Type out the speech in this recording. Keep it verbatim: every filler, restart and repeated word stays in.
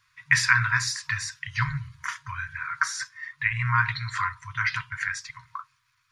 ist ein Rest des Jungbollwerks der ehemaligen Frankfurter Stadtbefestigung.